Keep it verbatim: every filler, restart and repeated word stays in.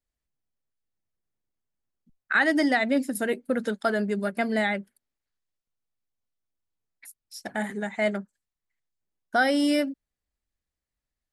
عدد اللاعبين في فريق كرة القدم بيبقى كام لاعب؟ سهلة، حلو. طيب.